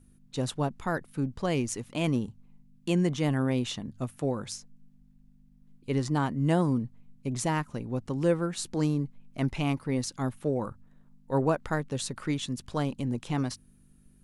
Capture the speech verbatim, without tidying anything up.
just what part food plays, if any, in the generation of force. It is not known exactly what the liver, spleen, and pancreas are for, or what part their secretions play in the chemistry